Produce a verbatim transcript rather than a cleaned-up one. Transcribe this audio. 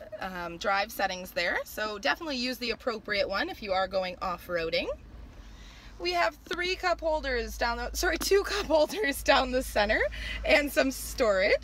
um, drive settings there, so definitely use the appropriate one if you are going off-roading. We have three cup holders down the, sorry, two cup holders down the center and some storage.